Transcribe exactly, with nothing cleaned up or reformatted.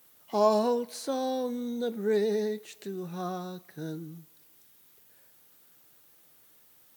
halts on the bridge to hearken.